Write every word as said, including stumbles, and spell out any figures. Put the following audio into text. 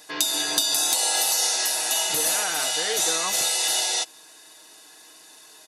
Yeah, there you go.